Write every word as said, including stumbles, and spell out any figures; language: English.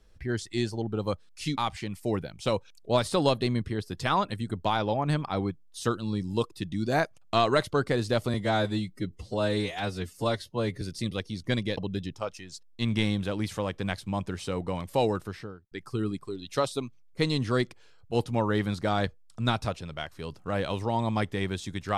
Pierce is a little bit of a cute option for them. So while I still love Dameon Pierce, the talent, if you could buy low on him, I would certainly look to do that. Uh, Rex Burkhead is definitely a guy that you could play as a flex play because it seems like he's going to get double-digit touches in games, at least for like the next month or so going forward for sure. They clearly, clearly trust him. Kenyon Drake, Baltimore Ravens guy. I'm not touching the backfield, right? I was wrong on Mike Davis. You could drop